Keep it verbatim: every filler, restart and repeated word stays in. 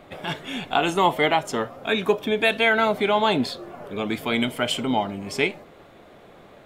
That is no fair, that, sir. I'll go up to my bed there now if you don't mind. I'm going to be fine and fresh for the morning, you see.